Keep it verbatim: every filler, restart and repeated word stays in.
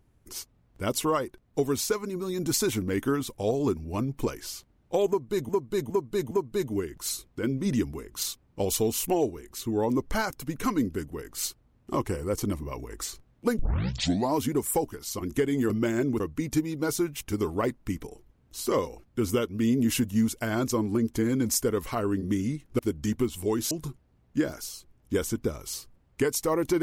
That's right. Over seventy million decision makers all in one place. All the big, the big, the big, the big wigs, then medium wigs. Also small wigs who are on the path to becoming big wigs. Okay, that's enough about wigs. LinkedIn allows you to focus on getting your man with a B two B message to the right people. So, does that mean you should use ads on LinkedIn instead of hiring me, the deepest voice? Yes. Yes, it does. Get started today.